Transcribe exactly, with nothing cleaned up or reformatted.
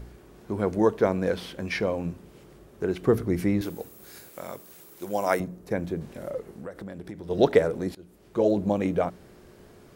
who have worked on this and shown that it's perfectly feasible. Uh, the one I tend to uh, recommend to people to look at, at least, is gold money dot com.